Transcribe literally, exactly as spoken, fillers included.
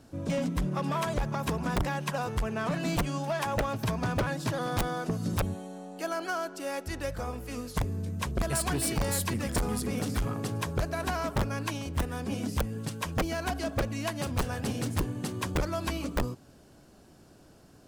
Yeah, I'm all yakba for my catalog, but now only you where I want for my mansion. Girl, I'm not here to they confuse you. Girl, I'm only here to they convince you. That I love and I need and I miss you. Me, I love your body and your melanin. Follow me, go.